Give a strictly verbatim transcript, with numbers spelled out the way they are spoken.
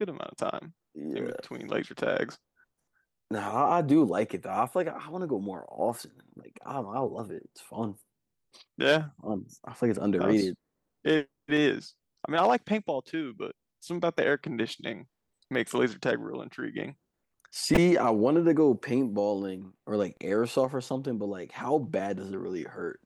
good amount of time yeah. in between laser tags. No, I, I do like it though. I feel like I want to go more often. Like I, I love it. It's fun. Yeah, um, I feel like it's underrated. It, it is. I mean, I like paintball too, but something about the air conditioning makes laser tag real intriguing. See, I wanted to go paintballing or like airsoft or something, but like, how bad does it really hurt?